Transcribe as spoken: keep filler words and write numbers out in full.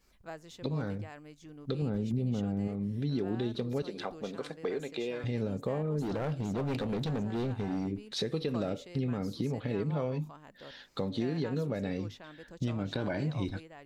Vazgeche Đúng rồi, Bollegarme đúng Junubi rồi, nhưng mà ví dụ đi trong quá trình học mình có phát biểu này kia hay là có gì đó thì giáo viên cộng điểm cho mình riêng thì sẽ có chênh lệch nhưng mà chỉ một hai điểm thôi. Còn chỉ hướng dẫn có bài này, nhưng mà cơ bản thì thật